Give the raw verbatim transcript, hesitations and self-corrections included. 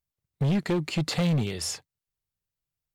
Mucocutaneous.